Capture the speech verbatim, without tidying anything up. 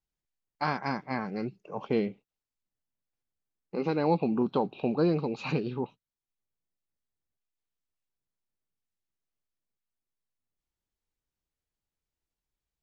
อ่าอ่าอ่างั้นโอเคงั้นแสดงว่าผมดูจบผมก็ยังสงสัยอยู่